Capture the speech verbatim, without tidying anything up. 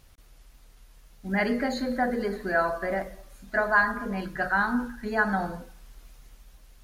Una ricca scelta delle sue opere si trova anche nel Grand Trianon.